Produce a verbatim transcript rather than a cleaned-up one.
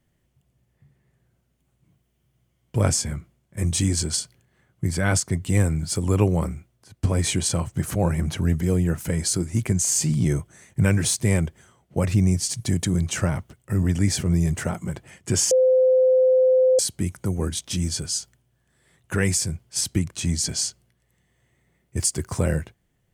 Bless him. And Jesus, we ask again, as a little one, to place yourself before him, to reveal your face so that he can see you and understand what he needs to do to entrap or release from the entrapment, to speak the words Jesus. Grayson, speak Jesus. It's declared.